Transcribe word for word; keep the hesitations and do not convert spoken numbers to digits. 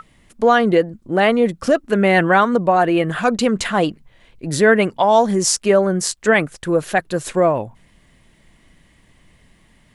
Blinded, Lanyard clipped the man round the body and hugged him tight, exerting all his skill and strength to effect a throw.